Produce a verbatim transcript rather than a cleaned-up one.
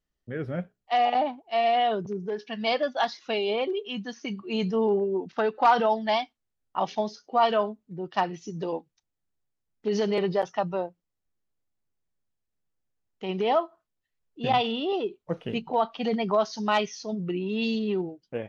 Mesmo, é? É, é, o dos dois primeiros, acho que foi ele e do, seg- e do foi o Cuarón, né? Alfonso Cuarón, do Cálice do Prisioneiro de Azkaban, entendeu? E Sim. aí Ok. ficou aquele negócio mais sombrio, É.